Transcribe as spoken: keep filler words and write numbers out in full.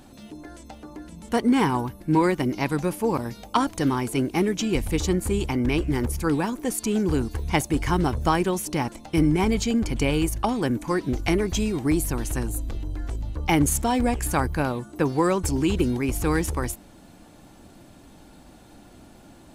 But now, more than ever before, optimizing energy efficiency and maintenance throughout the steam loop has become a vital step in managing today's all-important energy resources. And Spirax Sarco, the world's leading resource for